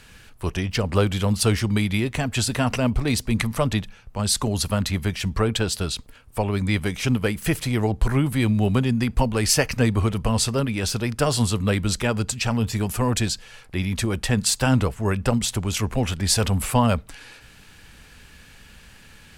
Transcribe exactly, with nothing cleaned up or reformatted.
Footage uploaded on social media captures the Catalan police being confronted by scores of anti-eviction protesters following the eviction of a fifty-year-old Peruvian woman in the Poble Sec neighbourhood of Barcelona yesterday. Dozens of neighbours gathered to challenge the authorities, leading to a tense standoff where a dumpster was reportedly set on fire.